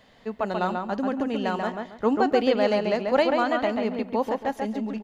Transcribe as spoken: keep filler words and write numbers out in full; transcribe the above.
பண்ணலாம். அது மட்டும் இல்லாம ரொம்ப பெரிய வேலைகளை குறைவான டைம்ல எப்படி பெர்ஃபெக்ட்டா செஞ்சு முடிக்க